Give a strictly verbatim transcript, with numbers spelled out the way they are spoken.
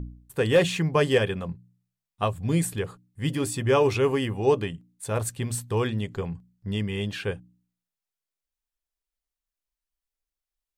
стоящим боярином, а в мыслях видел себя уже воеводой, царским стольником, не меньше.